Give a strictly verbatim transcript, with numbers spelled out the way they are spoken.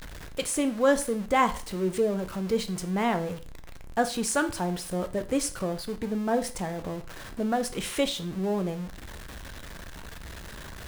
It seemed worse than death to reveal her condition to Mary, else she sometimes thought that this course would be the most terrible, the most efficient warning.